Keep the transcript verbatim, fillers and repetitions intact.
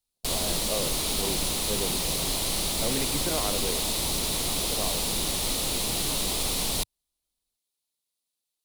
اه حلوة جدا. او من الجزيرة العربية. الجزيرة العربية.